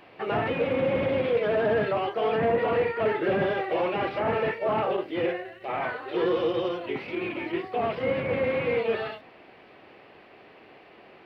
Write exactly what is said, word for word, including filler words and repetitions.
Marie, quand on est dans l'école bleue, on n'a jamais froid aux yeux. Partout, du Chili jusqu'en Chine.